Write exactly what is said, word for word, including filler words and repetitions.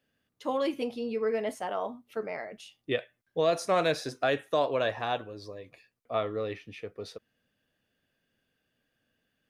totally thinking you were going to settle for marriage. Yeah. Well, that's not necessary. I thought what I had was like a relationship with someone.